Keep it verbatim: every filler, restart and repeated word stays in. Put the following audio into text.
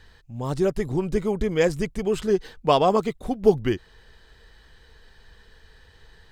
মাঝরাতে ঘুম থেকে উঠে ম্যাচ দেখতে বসলে বাবা আমাকে খুব বকবে।